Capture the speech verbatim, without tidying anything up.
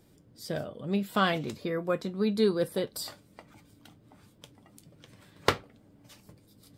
So let me find it here. What did we do with it?